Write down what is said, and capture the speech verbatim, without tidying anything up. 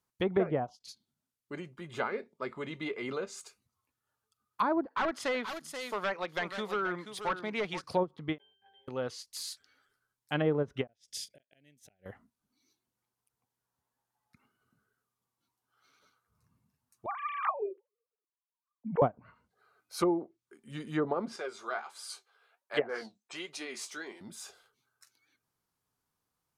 Big, big yeah. yes. Would he be giant? Like, would he be A-list? I would I would say, I would say for like Vancouver, like Vancouver sports media, he's close to being A-lists, an A-list guest, an insider. Wow. What? So you, your mom says refs, and yes. then D J streams.